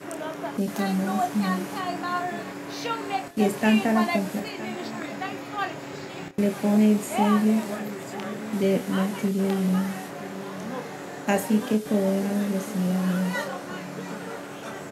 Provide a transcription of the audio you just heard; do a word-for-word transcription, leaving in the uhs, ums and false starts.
y estamos y es tanta la compra, le pone el sello de martirio divino. Así que poder agradecer a Dios.